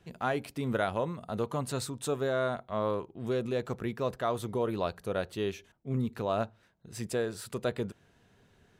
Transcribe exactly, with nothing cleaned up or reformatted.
aj k tým vrahom a dokonca sudcovia uh, uviedli ako príklad kauzu Gorila, ktorá tiež unikla. Sice sú to také